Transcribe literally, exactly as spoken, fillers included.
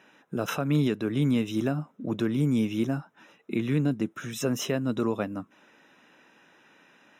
La famille de Lignéville ou de Lignéville est l'une des plus anciennes de Lorraine.